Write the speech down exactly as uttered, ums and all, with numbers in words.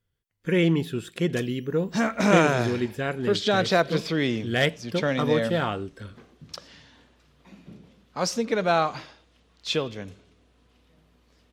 Premi su scheda libro per visualizzarne First John chapter three. Letto a voce there. alta. I was thinking about children.